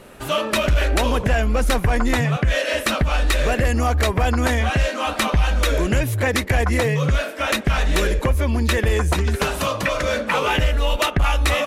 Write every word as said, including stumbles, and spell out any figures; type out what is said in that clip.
One more time basavanye badeno akabanwe gonef kadi kadie goli kofe munjelezi abaleno bapange